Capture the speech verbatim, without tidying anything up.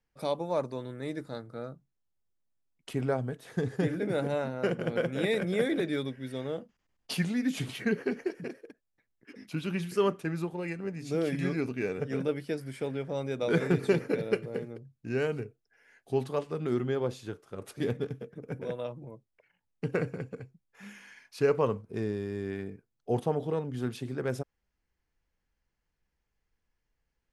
Kabı vardı onun. Neydi kanka? Kirli Ahmet. Kirli mi? Ha, ha doğru. Niye niye öyle diyorduk biz ona? Kirliydi çünkü. Çocuk hiçbir zaman temiz okula gelmediği için Değil mi? kirli Yıl, diyorduk yani. yılda bir kez duş alıyor falan diye dalga geçiyorduk herhalde. Aynen. Yani. Koltuk altlarını örmeye başlayacaktık artık yani. Ulan Ahmet. Şey yapalım. eee ortamı kuralım güzel bir şekilde. Ben